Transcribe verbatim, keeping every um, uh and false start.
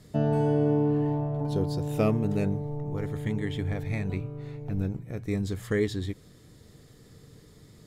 So it's a thumb and then whatever fingers you have handy, and then at the ends of phrases you